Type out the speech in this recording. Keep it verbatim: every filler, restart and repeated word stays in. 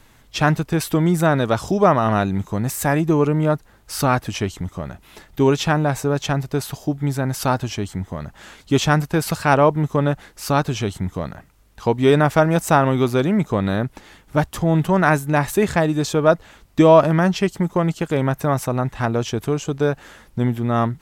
چند تا تستو میزنه و خوبم عمل میکنه، سریع دوباره میاد ساعتو چک میکنه. دوباره چند لحظه بعد چند تا تستو خوب میزنه، ساعتو چک میکنه. یا چند تا تستو خراب میکنه، ساعتو چک میکنه. خب یا یه نفر میاد سرمایه‌گذاری میکنه و تون تون از لحظه خریدش به بعد دائما چک میکنه که قیمت مثلا طلا چطور شده، نمیدونم